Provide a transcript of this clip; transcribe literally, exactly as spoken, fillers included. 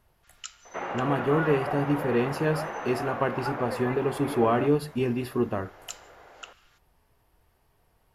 La mayor de estas diferencias es la participación de los usuarios y el disfrutar.